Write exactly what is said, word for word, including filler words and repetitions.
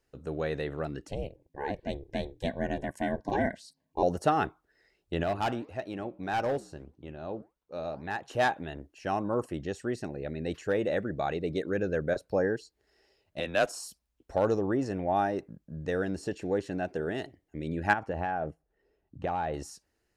the way they've run the team, right? They they get rid of their favorite players all the time. You know, how do you, you know, Matt Olson, you know, uh, Matt Chapman, Sean Murphy just recently. I mean, they trade everybody. They get rid of their best players. And that's part of the reason why they're in the situation that they're in. I mean, you have to have guys